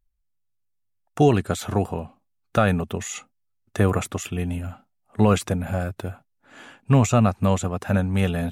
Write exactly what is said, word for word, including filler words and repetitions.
Puolikas ruho, tainnutus, teurastuslinja, loisten häätö. Nuo sanat nousevat hänen mieleen